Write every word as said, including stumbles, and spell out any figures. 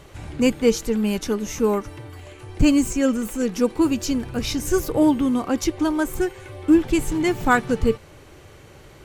netleştirmeye çalışıyor. Tenis yıldızı Djokovic'in aşısız olduğunu açıklaması ülkesinde farklı tepki